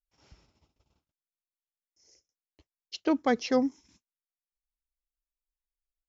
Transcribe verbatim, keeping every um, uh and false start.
Что почем?